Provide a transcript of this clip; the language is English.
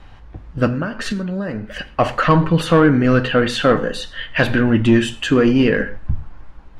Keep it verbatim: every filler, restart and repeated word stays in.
The maximum length of compulsory military service has been reduced to a year.